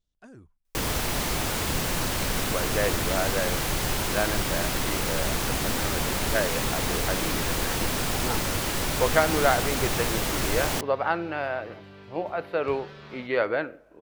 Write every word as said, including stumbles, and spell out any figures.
Oh. وذلك هذا لا ننسى في هذه حديث. وكانوا لاعبين جدا جدية، وطبعا هو أثروا إيجابا